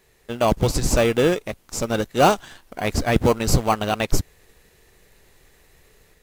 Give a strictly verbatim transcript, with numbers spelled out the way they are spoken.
ഇതിൻ്റെ opposite side X എന്ന് എടുക്കുക. എക്സ് ഹൈപ്പോട്ടന്യൂസ് വൺ കാരണം എക്സ്